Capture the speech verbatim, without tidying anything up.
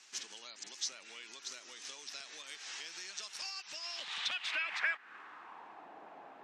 To the left, looks that way, looks that way, throws that way, in the end zone, caught ball, touchdown Tampa.